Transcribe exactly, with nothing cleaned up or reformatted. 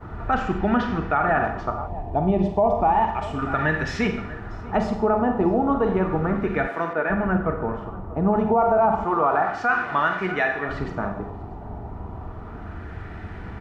Ma su come sfruttare Alexa, la mia risposta è assolutamente sì. È sicuramente uno degli argomenti che affronteremo nel percorso e non riguarderà solo Alexa, ma anche gli altri assistenti.